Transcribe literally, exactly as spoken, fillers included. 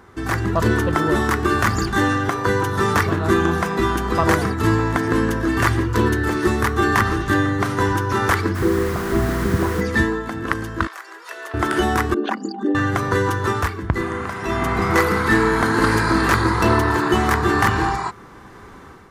part kedua jalan Parung.